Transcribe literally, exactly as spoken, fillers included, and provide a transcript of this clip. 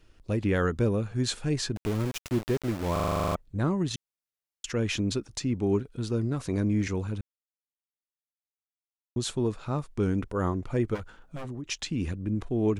Lady Arabella, whose face had blanched to a deadly white, now resumed demonstrations at the tea-board as though nothing unusual had happened. It was full of half-burned brown paper over which tea had been poured.